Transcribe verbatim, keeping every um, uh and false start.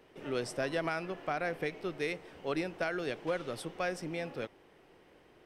Lo está llamando para efectos de orientarlo de acuerdo a su padecimiento.